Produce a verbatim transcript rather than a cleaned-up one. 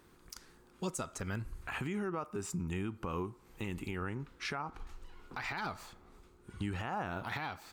What's up, Timon? Have you heard about this new bow and earring shop? I have. You have? I have.